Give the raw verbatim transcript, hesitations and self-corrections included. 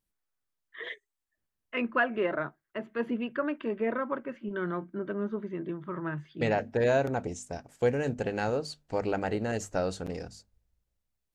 ¿En cuál guerra? Específicame qué guerra porque si no, no, no tengo suficiente Mira, información. te voy a dar una pista. Fueron entrenados por la Marina de Estados Unidos.